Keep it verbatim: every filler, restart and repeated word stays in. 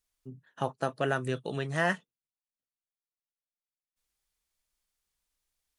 học tập và làm việc của mình ha.